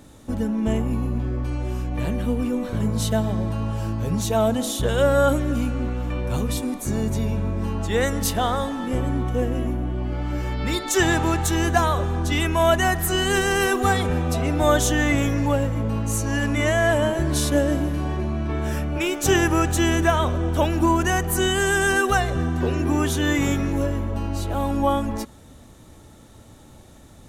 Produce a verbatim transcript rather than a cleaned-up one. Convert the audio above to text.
的美，然后用很小很小的声音告诉自己坚强面对。你知不知道寂寞的滋味？寂寞是因为思念谁？你知不知道痛苦的滋味？痛苦是因为想忘记。